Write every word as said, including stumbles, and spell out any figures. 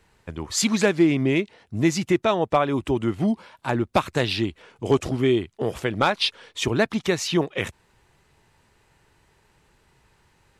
Si vous avez aimé, n'hésitez pas à en parler autour de vous, à le partager. Retrouvez On refait le match sur l'application R T L.